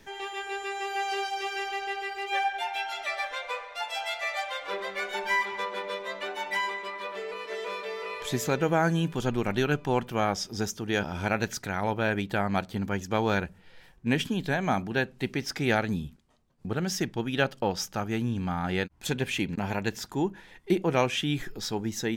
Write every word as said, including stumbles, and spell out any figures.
Při sledování pořadu Radioreport vás ze studia Hradec Králové vítá Martin Weisbauer. Dnešní téma bude typicky jarní. Budeme si povídat o stavění máje, především na Hradecku, i o dalších souvisejících